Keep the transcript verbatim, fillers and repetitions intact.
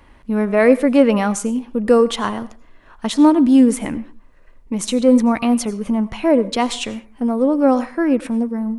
You are very forgiving, Elsie, but go, child. I shall not abuse him." Mister Dinsmore answered with an imperative gesture, and the little girl hurried from the room.